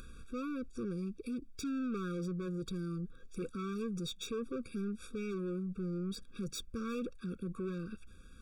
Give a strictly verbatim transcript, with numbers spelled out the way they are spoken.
Far up the lake, eighteen miles above the town, the eye of this cheerful campfire of booms had spied out a graph,